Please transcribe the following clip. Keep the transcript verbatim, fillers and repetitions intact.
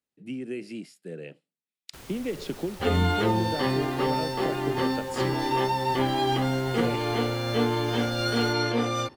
di resistere. Invece col tempo ho dato un'altra connotazione.